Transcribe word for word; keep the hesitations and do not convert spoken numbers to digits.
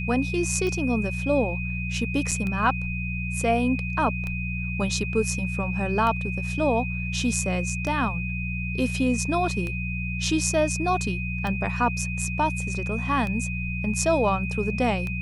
When he's sitting on the floor, she picks him up, saying up. When she puts him from her lap to the floor, she says down. If he is naughty, she says naughty and perhaps spats his little hands, and so on through the day.